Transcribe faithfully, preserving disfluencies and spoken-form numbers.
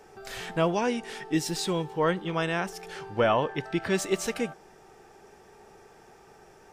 Now, why is this so important, you might ask? Well, it's because it's like a